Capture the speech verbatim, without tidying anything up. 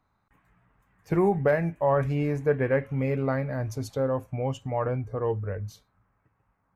Through Bend or he is the direct male line ancestor of most modern thoroughbreds.